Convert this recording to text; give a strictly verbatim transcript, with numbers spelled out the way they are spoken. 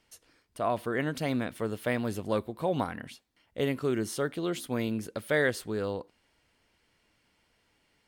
to offer entertainment for the families of local coal miners. It included circular swings, a Ferris wheel,